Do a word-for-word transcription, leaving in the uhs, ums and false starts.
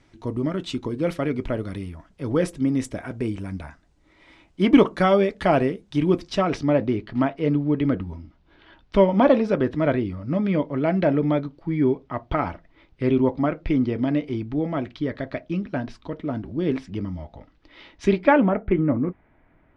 kod dwe mar ochiko higa aluf ariyo gi piero ariyo gariyo e Westminster Abbey, London. Ibiro kawe kare gi Ruoth Charles mar adek ma en wuode maduong'. Tho mar Elizabeth mar ariyo nomiyo oland ndalo mag kuyo apar e riwruok mar pinje mane ei bwo Malkia kaka England, Scotland, Wales gi mamoko. Sirikal mar pinyno